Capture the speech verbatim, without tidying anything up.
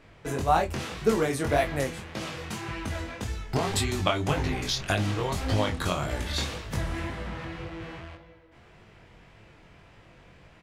Is it like the Razorback Nation? Brought to you by Wendy's and North Point Cars.